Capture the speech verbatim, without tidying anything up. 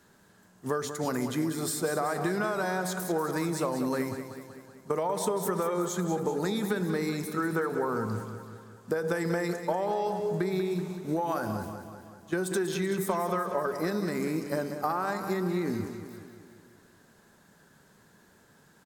Verse twenty, Jesus said, I do not ask for these only, but also for those who will believe in me through their word, that they may all be one, just as you, Father, are in me and I in you,